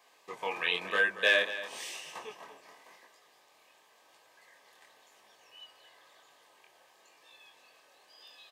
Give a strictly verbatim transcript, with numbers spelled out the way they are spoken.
Beautiful rainbird day.